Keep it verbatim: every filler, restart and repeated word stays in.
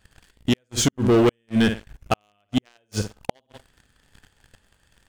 He has a Super Bowl win. Uh, he has all,